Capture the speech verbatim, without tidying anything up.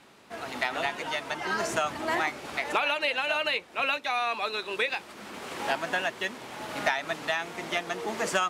Hiện tại mình đang kinh doanh bánh cuốn Lý Sơn. Nói lớn đi, nói lớn đi, nói lớn cho mọi người cùng biết ạ. À. Dạ, mình tên là Chính. Hiện tại mình đang kinh doanh bánh cuốn Lý Sơn.